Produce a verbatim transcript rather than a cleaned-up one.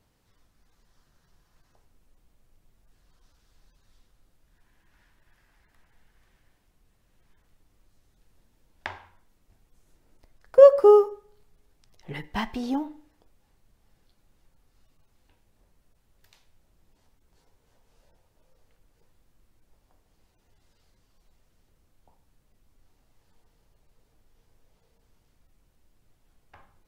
Coucou, le papillon.